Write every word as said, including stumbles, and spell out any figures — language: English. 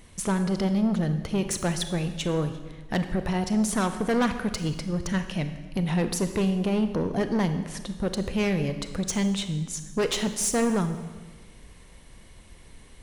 Landed in England, he expressed great joy, and prepared himself with alacrity to attack him, in hopes of being able at length to put a period to pretensions which had so long